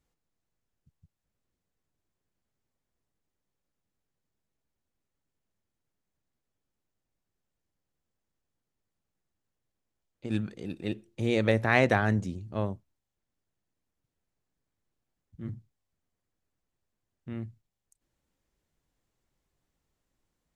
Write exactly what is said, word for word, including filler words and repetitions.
ال... ال... ال... هي بقت عادة عندي، اه. مم. مم.